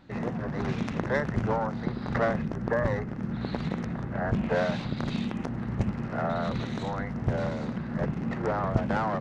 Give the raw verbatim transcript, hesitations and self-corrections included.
And he prepared to go and meet the press today, and uh, uh, was going uh, at two hour an hour